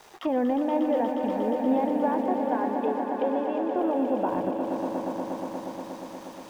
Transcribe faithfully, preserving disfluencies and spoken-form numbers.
Che non è meglio la tivù, mi è arrivata tardi, Benevento Longobardo.